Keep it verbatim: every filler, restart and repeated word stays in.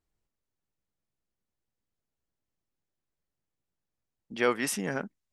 Já ouvi sim, aham.